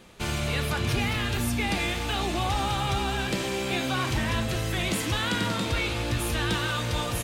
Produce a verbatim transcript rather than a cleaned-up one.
If I can't escape the war, if I have to face my weakness, I won't